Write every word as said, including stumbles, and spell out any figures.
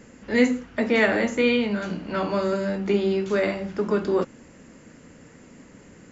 let's okay lah let's say you know normal day where I have to go to work